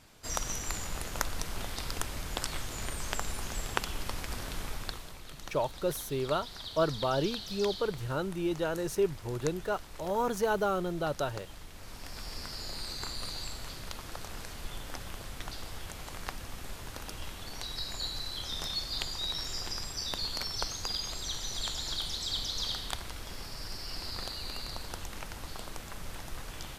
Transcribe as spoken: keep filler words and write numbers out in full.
चौकस सेवा और बारीकियों पर ध्यान दिए जाने से भोजन का और ज्यादा आनंद आता है।